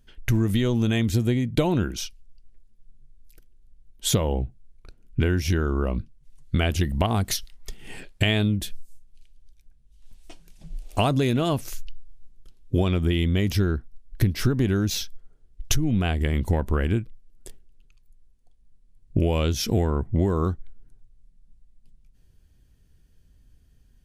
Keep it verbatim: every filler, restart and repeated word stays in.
to reveal the names of the donors. So there's your um, magic box. And oddly enough, one of the major contributors to MAGA Incorporated was or were